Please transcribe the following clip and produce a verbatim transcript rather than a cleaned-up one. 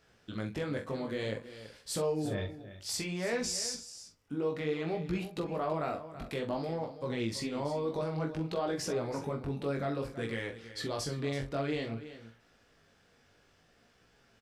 ¿Me entiendes? Como que... So, sí, sí. si es lo que hemos visto por ahora, que vamos... Ok, si no cogemos el punto de Alexa y vámonos con el punto de Carlos, de que si lo hacen bien está bien.